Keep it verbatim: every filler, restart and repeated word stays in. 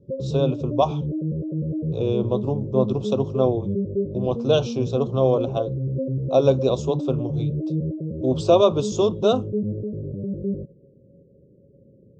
الصينية اللي في البحر آه، مضروب مضروب صاروخ نووي، وما طلعش صاروخ نووي ولا حاجة. قال لك دي أصوات في المحيط، وبسبب الصوت ده